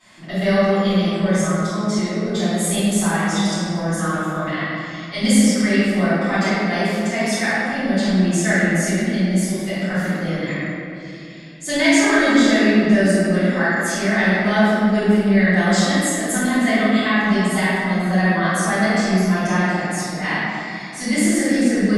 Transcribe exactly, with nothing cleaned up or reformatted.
available in a horizontal too, which are the same size, just in horizontal format. And this is great for Project Life type scrapbooking, which I'm going to be starting soon, and this will fit perfectly in there. So next I wanted to show you those wood hearts here. I love wood veneer embellishments, but sometimes I don't have the exact length that I want, so I like to use my die cuts for that. So this is a piece of wood